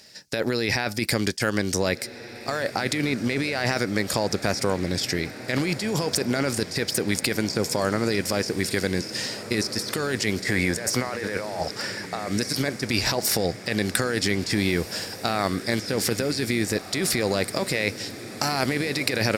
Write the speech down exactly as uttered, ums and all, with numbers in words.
that really have become determined, like, all right, I do need, maybe I haven't been called to pastoral ministry. And we do hope that none of the tips that we've given so far, none of the advice that we've given is is discouraging to you. That's not it at all. Um, this is meant to be helpful and encouraging to you. Um, and so for those of you that do feel like, okay, uh, maybe I did get ahead of